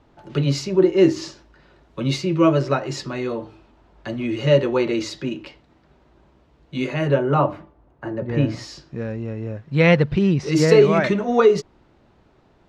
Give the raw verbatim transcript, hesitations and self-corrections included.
But you see what it is? When you see brothers like Ismail and you hear the way they speak, you hear the love and the yeah. peace. Yeah, yeah, yeah. Yeah, the peace. They yeah, say right. you can always